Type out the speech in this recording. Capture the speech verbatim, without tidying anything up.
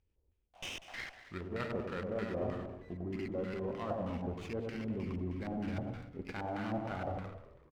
Rebecca Kadaga obedo ladwo ot namba cek me lobo Uganda i kare ma okato.